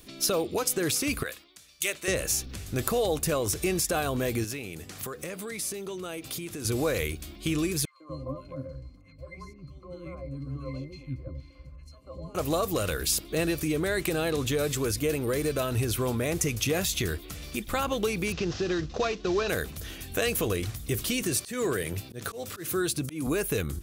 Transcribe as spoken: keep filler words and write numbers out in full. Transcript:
So what's their secret? Get this, Nicole tells InStyle magazine, for every single night Keith is away, he leaves her a letter. Every single night in the relationship. A lot of love letters, and if the American Idol judge was getting rated on his romantic gesture, he'd probably be considered quite the winner. Thankfully, if Keith is touring, Nicole prefers to be with him